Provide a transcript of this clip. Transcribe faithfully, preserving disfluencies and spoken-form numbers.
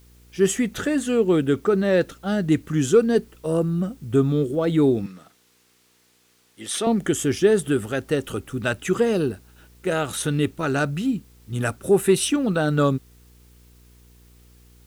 Je suis très heureux de connaître un des plus honnêtes hommes de mon royaume. » Il semble que ce geste devrait être tout naturel, car ce n'est pas l'habit ni la profession d'un homme.